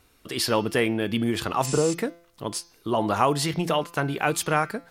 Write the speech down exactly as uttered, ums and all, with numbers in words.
dat Israël meteen die muur is gaan afbreuken. Want landen houden zich niet altijd aan die uitspraken.